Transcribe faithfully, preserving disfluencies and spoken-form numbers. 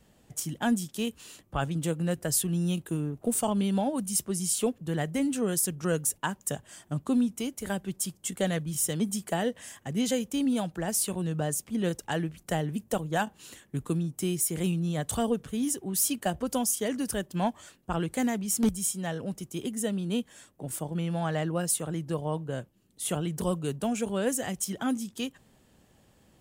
a-t-il indiqué. Pravin Jugnauth a souligné que, conformément aux dispositions de la Dangerous Drugs Act, un comité thérapeutique du cannabis médical a déjà été mis en place sur une base pilote à l'hôpital Victoria. Le comité s'est réuni à trois reprises où six cas potentiels de traitement par le cannabis médicinal ont été examinés, conformément à la loi sur les drogues, sur les drogues dangereuses, a-t-il indiqué.